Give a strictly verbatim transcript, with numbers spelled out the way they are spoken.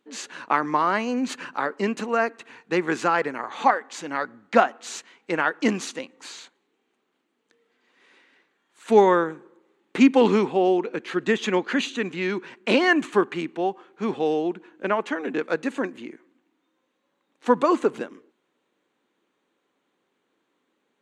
our minds, our intellect. They reside in our hearts, in our guts, in our instincts. For people who hold a traditional Christian view and for people who hold an alternative, a different view. For both of them.